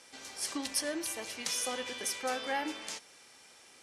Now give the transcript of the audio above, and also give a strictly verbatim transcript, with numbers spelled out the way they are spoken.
school terms that we've started with this program.